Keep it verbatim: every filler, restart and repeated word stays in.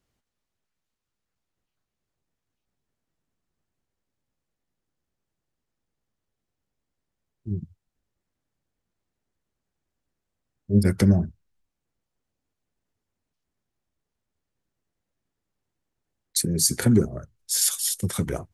Mm. Exactement. C'est c'est très bien, ouais. C'est c'est très très bien.